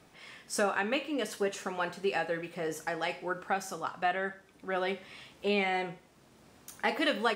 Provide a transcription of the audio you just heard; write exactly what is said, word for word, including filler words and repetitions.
So I'm making a switch from one to the other because I like WordPress a lot better, really. And I could have like